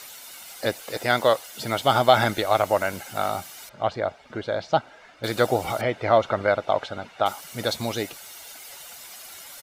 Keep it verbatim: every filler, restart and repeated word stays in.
että et ihan kun siinä olisi vähän vähempi arvoinen ää, asia kyseessä. Ja sitten joku heitti hauskan vertauksen, että mitäs musiikki